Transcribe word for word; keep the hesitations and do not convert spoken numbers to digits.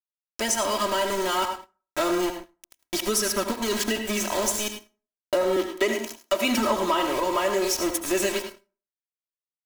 besser eurer Meinung nach? Ähm, ich muss jetzt mal gucken im Schnitt, wie es aussieht. Ähm, denn auf jeden Fall eure Meinung. Eure Meinung ist uns sehr, sehr wichtig.